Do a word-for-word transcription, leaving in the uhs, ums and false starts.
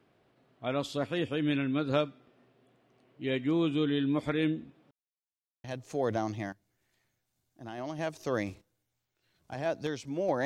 على الصحيح من المذهب يجوز للمحرم. I had four down here, and I only have three. I had, there's more